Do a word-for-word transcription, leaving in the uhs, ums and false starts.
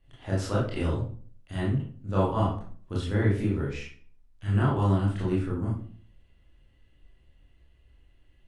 had slept ill, and, though up, was very feverish, and not well enough to leave her room.